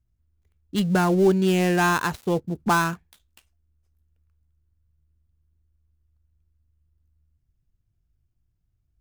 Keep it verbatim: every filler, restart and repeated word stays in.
Ìgbà wo ni ẹ ra aṣọ pupa?